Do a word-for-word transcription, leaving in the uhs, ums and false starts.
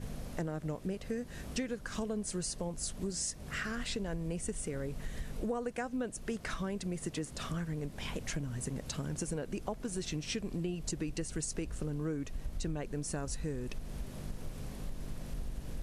and I've not met her. Judith Collins' response was harsh and unnecessary, while the government's be kind message is tiring and patronising at times, isn't it? The opposition shouldn't need to be disrespectful and rude to make themselves heard.